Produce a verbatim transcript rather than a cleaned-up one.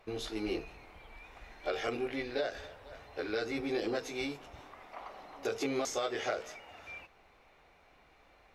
المسلمين. الحمد لله الذي بنعمته تتم الصالحات.